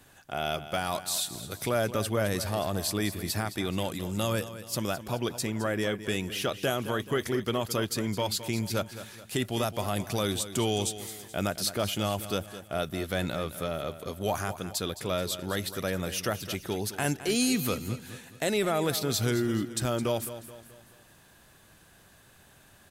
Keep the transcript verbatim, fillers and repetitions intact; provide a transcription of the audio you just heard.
Uh, about Leclerc does wear his heart on his sleeve. If he's happy or not, you'll know it. Some of that public team radio being shut down very quickly. Binotto team boss keen to keep all that behind closed doors. And that discussion after uh, the event of, uh, of, of what happened to Leclerc's race today and those strategy calls. And even any of our listeners who turned off